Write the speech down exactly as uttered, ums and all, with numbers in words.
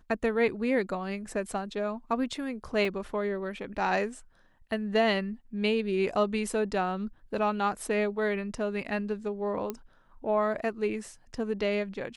At the rate we are going, said Sancho, I'll be chewing clay before your worship dies. And then, maybe, I'll be so dumb that I'll not say a word until the end of the world, or, at least, till the day of judgment.